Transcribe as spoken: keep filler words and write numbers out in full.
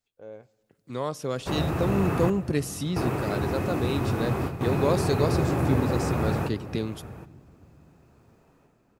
É. Nossa, eu achei ele tão, tão preciso, cara, exatamente, né? Eu gosto, eu gosto de filmes assim, mas o quê? Que tem uns